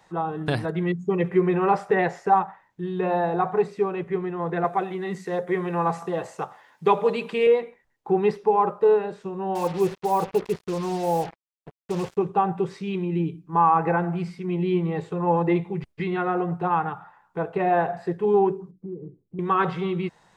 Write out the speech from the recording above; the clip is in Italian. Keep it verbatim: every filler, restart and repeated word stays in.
la, la dimensione è più o meno la stessa, il, la pressione più o meno della pallina in sé è più o meno la stessa. Dopodiché, come sport, sono due sport che sono, sono soltanto simili, ma a grandissime linee, sono dei cugini alla lontana, perché se tu immagini